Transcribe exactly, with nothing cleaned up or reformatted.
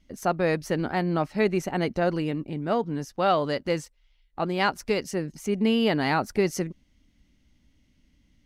suburbs, and, and I've heard this anecdotally in, in Melbourne as well, that there's on the outskirts of Sydney and the outskirts of